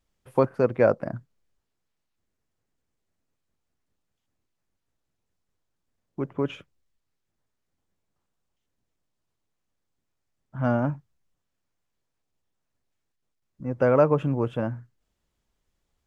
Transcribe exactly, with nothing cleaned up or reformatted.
फर्क करके आते हैं। कुछ कुछ। हाँ। ये तगड़ा क्वेश्चन पूछा है।